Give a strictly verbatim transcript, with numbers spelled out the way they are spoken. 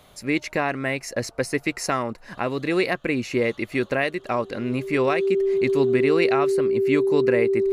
Which car makes a specific sound. I would really appreciate if you tried it out, and if you like it, it would be really awesome if you could rate it.